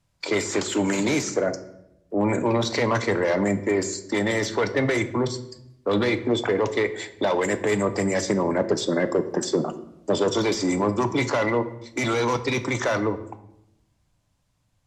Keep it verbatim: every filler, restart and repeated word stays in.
que se suministra un, un esquema que realmente es, tiene, es fuerte en vehículos, los vehículos, pero que la U N P no tenía sino una persona de protección. Nosotros decidimos duplicarlo y luego triplicarlo